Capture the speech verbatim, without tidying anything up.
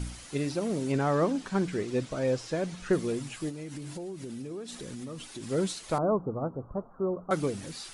It is only in our own country that by a sad privilege we may behold the newest and most diverse styles of architectural ugliness